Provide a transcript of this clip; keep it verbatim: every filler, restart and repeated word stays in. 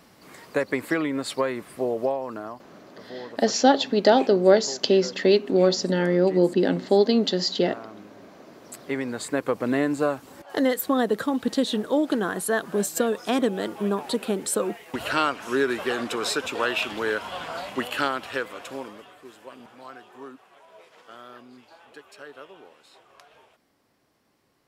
They've been feeling this way for a while now. As such, we doubt the worst-case trade war scenario will be unfolding just yet. Um, even the snapper bonanza. And that's why the competition organiser was so adamant not to cancel. We can't really get into a situation where we can't have a tournament because one minor group um, dictate otherwise.